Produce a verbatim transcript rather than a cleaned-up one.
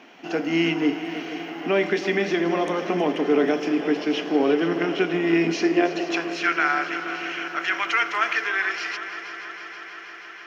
cittadini. Noi in questi mesi abbiamo lavorato molto con i ragazzi di queste scuole, abbiamo creato degli insegnanti eccezionali, abbiamo trovato anche delle resistenze.